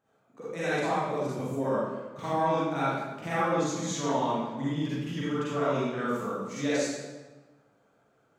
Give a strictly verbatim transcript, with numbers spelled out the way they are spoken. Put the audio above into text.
And I talked about this before. Carl, uh, Carol is too strong. We need to keep her Torelli nerve her. Yes.